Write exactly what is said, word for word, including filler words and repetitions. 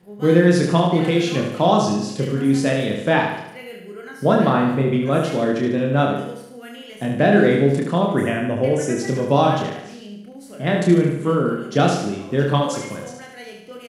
where there is a complication of causes to produce any effect. One mind may be much larger than another, and better able to comprehend the whole system of objects, and to infer justly their consequences.